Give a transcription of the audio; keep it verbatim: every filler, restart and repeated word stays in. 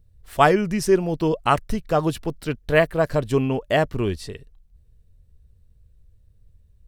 ফাইলদিসের মতো আর্থিক কাগজপত্রের ট্র্যাক রাখার জন্য অ্যাপ রয়েছে।